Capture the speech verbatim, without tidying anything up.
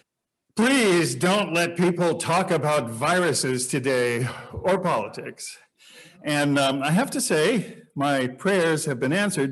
Please don't let people talk about viruses today or politics. And um, I have to say, my prayers have been answered.